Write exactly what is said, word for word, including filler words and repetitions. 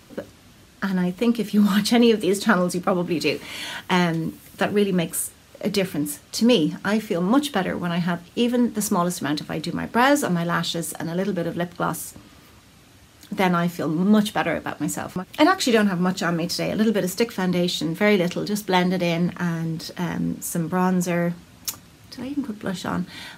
and I think if you watch any of these channels, you probably do, um, that really makes a difference to me. I feel much better when I have even the smallest amount. If I do my brows and my lashes and a little bit of lip gloss, then I feel much better about myself. I actually don't have much on me today. A little bit of stick foundation, very little, just blend it in, and um, some bronzer. Did I even put blush on?